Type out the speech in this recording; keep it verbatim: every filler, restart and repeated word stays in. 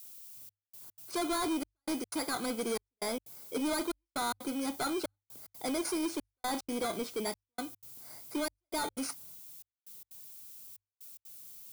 So glad you decided to check out my video today. If you like what you saw, give me a thumbs up, and make sure you subscribe so you don't miss the next one. If you want to check out these